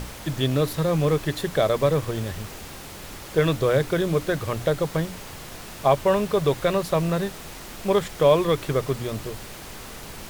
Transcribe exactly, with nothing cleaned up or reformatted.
ଦିନସାରା ମୋର କିଛି କାରବାର ହୋଇନାହିଁ, ତେଣୁ ଦୟାକରି ମୋତେ ଘଣ୍ଟାକ ପାଇଁ ଆପଣଙ୍କ ଦୋକାନ ସାମ୍ନାରେ ମୋର ଷ୍ଟଲ୍ ରଖିବାକୁ ଦିଅନ୍ତୁ।